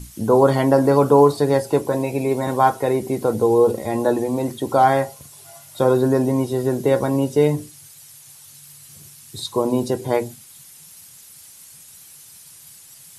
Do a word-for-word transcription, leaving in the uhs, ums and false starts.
Door handle देखो, door से escape करने के लिए मैंने बात करी थी, तो डोर हैंडल भी मिल चुका है। चलो जल्दी जल्दी नीचे चलते हैं अपन। नीचे इसको नीचे फेंक,